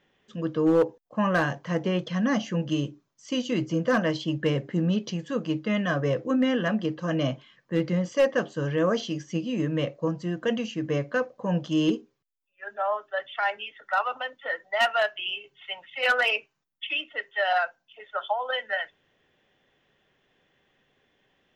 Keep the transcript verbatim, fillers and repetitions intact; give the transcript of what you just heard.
Sungudo, Kongla, Tade Kana Shungi, Siju Zindala Shikbe, Pumi Tizuki Tunawe, Ume Lamgi Tone, Bedun set up so Rewashik Sigi Yume, Konzu Kandishube, Kap Kongi. You know, the Chinese government never be sincerely treated uh, His Holiness